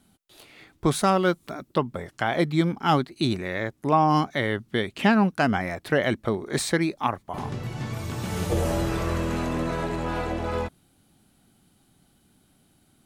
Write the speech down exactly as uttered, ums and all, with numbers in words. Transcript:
بوصالة التطبيق اديوم اوت إلى طلا كانون قماية تري البو اسري أربعة